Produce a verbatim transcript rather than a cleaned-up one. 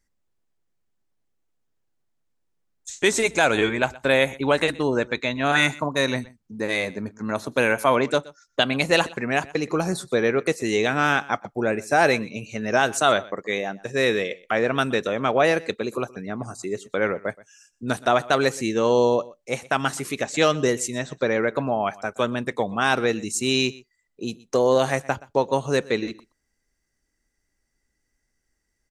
Sí, sí, claro, yo vi las tres, igual que tú, de pequeño es como que de, de, de mis primeros superhéroes favoritos. También es de las primeras películas de superhéroes que se llegan a, a popularizar en, en general, ¿sabes? Porque antes de, de Spider-Man de Tobey Maguire, ¿qué películas teníamos así de superhéroes? Pues no estaba establecido esta masificación del cine de superhéroe como está actualmente con Marvel, D C y todas estas pocos de películas.